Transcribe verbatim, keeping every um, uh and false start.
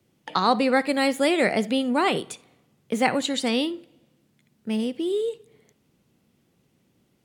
I'll be recognized later as being right. Is that what you're saying? Maybe?